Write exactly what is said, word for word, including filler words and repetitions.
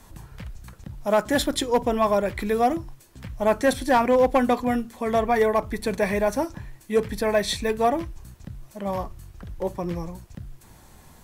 र त्यसपछि ओपनमा गएर क्लिक गरौँ र त्यसपछि हाम्रो ओपन डकुमेन्ट फोल्डरमा एउटा पिक्चर देखाइरहेछ यो पिक्चरलाई सिलेक्ट गरौँ र ओपन गरौँ